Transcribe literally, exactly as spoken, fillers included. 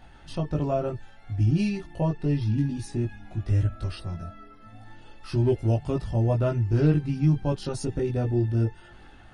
чатырларын бик каты җил исеп күтәреп ташлады. Шул ук вакыт һавадан бер дию патшасы пәйда булды.